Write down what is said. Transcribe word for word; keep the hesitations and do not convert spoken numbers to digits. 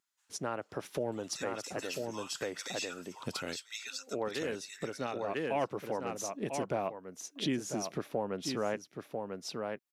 It's not a performance-based identity. Performance-based identity. That's right. Or it is, but it's not about our performance. It's about Jesus' performance, right? Jesus' performance, right?